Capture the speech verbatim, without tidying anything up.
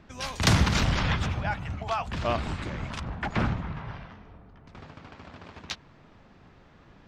Active, move out. Oh, okay.